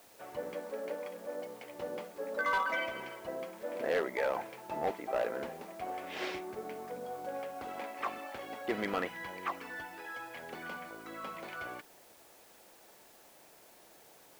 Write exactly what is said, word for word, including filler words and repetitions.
There we go. Multivitamin. Give me money.